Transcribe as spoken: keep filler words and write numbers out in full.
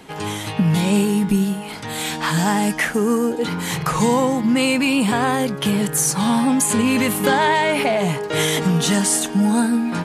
Maybe I could cope, maybe I'd get some sleep if I had just one